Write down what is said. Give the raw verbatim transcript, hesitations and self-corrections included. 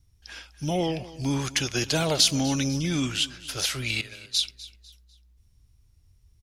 Moll moved to the Dallas Morning News for three years.